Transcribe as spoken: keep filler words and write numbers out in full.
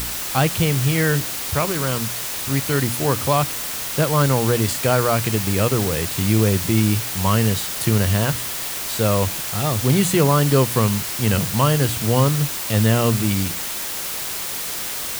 I came here probably around three thirty, four o'clock. That line already skyrocketed the other way to U A B minus two and a half. So wow. When you see a line go from, you know, minus one and now the